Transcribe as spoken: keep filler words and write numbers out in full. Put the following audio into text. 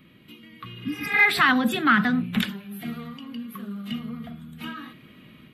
这是闪，我进马灯。